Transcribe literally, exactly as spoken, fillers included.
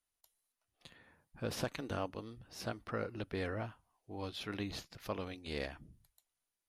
Her second album, "Sempre Libera", was released the following year.